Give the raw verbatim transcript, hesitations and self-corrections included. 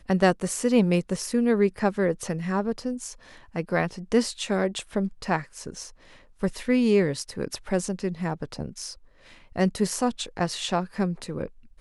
and that the city may the sooner recover its inhabitants, I grant a discharge from taxes for three years to its present inhabitants, and to such as shall come to it,